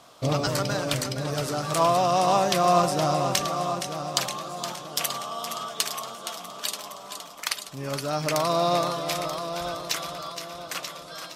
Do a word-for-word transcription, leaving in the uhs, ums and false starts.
همه همه یا زهرا یا زهرا یا زهرا